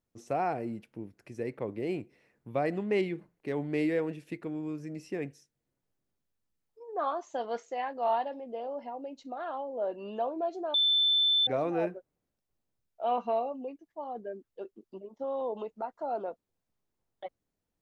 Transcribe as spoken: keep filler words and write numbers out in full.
dançar e, tipo, tu quiser ir com alguém, vai no meio, que é o meio é onde ficam os iniciantes. Nossa, você agora me deu realmente uma aula. Não imaginava. Legal, né? Aham, muito foda. Eu- Muito, muito bacana.